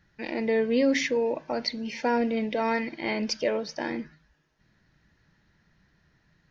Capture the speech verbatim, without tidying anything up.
and the real shore are to be found in Don and Gerolstein.